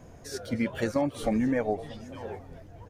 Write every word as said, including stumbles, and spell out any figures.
qui lui présente son numéro.